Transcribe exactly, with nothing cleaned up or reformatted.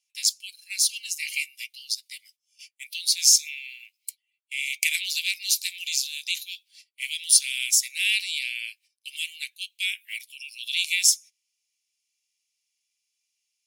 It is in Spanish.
por razones de agenda y todo ese tema. Entonces, eh, quedamos de vernos. Temoris dijo, eh, vamos a cenar y a tomar una copa. Arturo Rodríguez